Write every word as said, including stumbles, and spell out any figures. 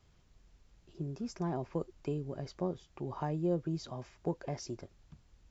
in this line of work they were exposed to higher risks of work accidents